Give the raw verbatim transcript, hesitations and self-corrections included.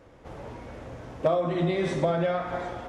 Tahun ini sebanyak